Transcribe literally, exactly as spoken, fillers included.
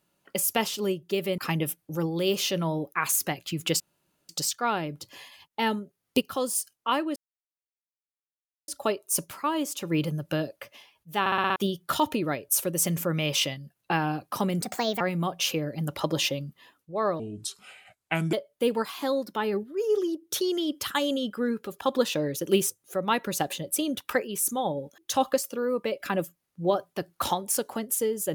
especially given kind of relational aspect you've just described. Um, because I was quite surprised to read in the book that the copyrights for this information uh, come into play very much here in the publishing world. And that they were held by a really teeny tiny group of publishers, at least from my perception, it seemed pretty small. Talk us through a bit kind of what the consequences and